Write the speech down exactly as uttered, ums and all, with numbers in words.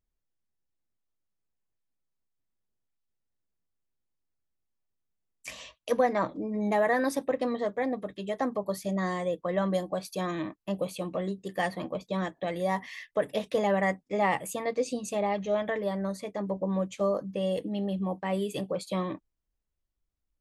Eh, Bueno, mm, la verdad no sé por qué me sorprendo, porque yo tampoco sé nada de Colombia en cuestión, en cuestión políticas o en cuestión actualidad, porque es que la verdad, la, siéndote sincera, yo en realidad no sé tampoco mucho de mi mismo país en cuestión.